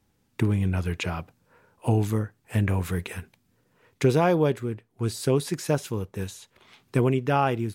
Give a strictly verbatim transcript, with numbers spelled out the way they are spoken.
doing another job over and over again. Josiah Wedgwood was so successful at this that when he died, he was